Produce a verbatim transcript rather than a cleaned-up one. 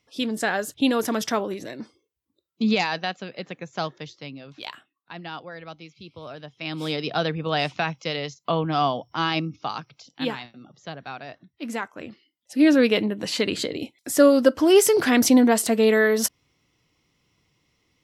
he even says he knows how much trouble he's in. Yeah, that's a, it's like a selfish thing of, yeah, I'm not worried about these people or the family or the other people I affected. Is, oh no, I'm fucked and yeah. I'm upset about it. Exactly. So here's where we get into the shitty shitty. So the police and crime scene investigators